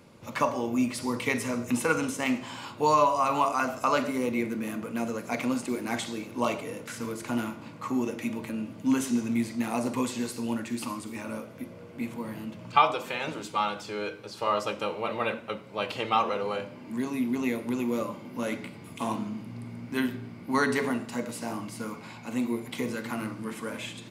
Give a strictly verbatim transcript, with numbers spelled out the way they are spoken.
a couple of weeks where kids have, instead of them saying, well, I want, I, I like the idea of the band, but now they're like, I can listen to it and actually like it. So it's kind of cool that people can listen to the music now, as opposed to just the one or two songs that we had out be beforehand. How have the fans responded to it, as far as like the when, when it uh, like came out right away? Really, really, really well. Like, um, there's we're a different type of sound, so I think we're, kids are kind of refreshed.